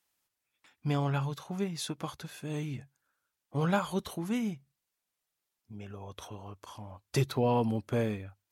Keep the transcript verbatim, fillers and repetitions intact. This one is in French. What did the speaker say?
Mais on l'a retrouvé, ce portefeuille. On l'a retrouvé. Mais l'autre reprend. Tais-toi, mon père.